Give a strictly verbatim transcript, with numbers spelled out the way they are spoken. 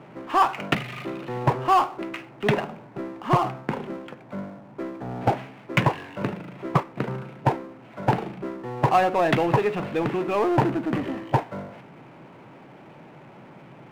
하! 하! 여기다. 하! 아, 잠깐만. 너무 세게 쳤어. 너무, 너무, 너무, 너무, 너무, 너무.